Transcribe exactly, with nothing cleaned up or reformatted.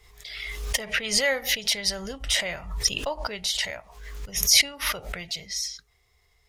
The preserve features a loop trail, the Oak Ridge Trail, with two footbridges.